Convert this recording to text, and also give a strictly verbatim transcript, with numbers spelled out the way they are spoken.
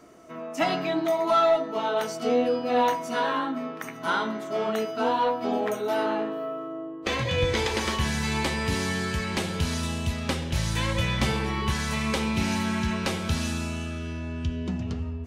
Taking the world while I still got time. I'm twenty-five for life.